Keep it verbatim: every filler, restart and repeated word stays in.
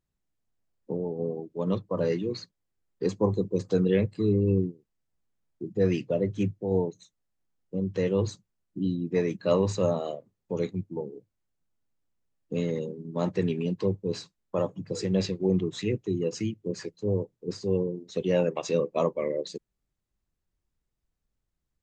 o buenos para ellos, es porque pues tendrían que dedicar equipos enteros y dedicados a, por ejemplo, eh, mantenimiento pues para aplicaciones en Windows siete y así, pues esto, esto sería demasiado caro para nosotros.